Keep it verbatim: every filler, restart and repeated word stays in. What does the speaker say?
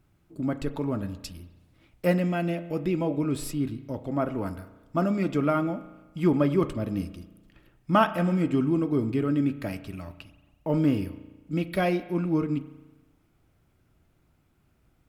kuma teko Lwanda nitie. En mane odhi ma ogolo siri oko mar Lwanda, mano miyo jolang'o yo mayot mar negi. Ma emomiyo joluo nogoyo ngero ni Mikai Kiloki. Omiyo Mikai oluor ni